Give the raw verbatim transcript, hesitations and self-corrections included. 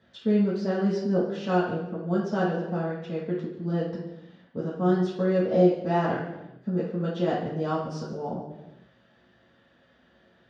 Stream of Sally's milk shot in from one side of the firing chamber to blend with a fine spray of egg batter coming from a jet in the opposite wall.